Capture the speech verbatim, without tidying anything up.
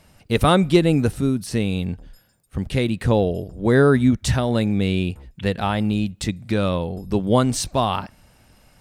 If I'm getting the food scene from Katie Cole, where are you telling me that I need to go? The one spot